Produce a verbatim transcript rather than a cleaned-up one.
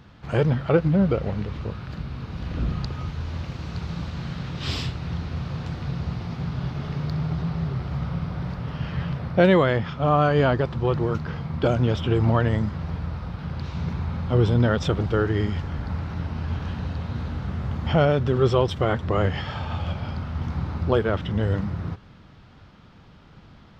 I hadn't, I didn't hear that one before. Anyway, uh, yeah, I got the blood work done yesterday morning. I was in there at seven thirty. Had the results back by late afternoon.